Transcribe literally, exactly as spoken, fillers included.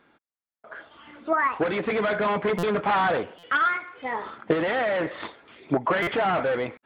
What? What do you think about going pee-pee in the potty? Awesome. It is. Well, great job, baby.